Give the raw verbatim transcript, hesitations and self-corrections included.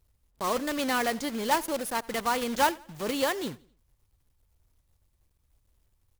பௌர்ணமி நாளன்று நிலாசோறு சாப்பிடவா என்றால் வரியா நீ?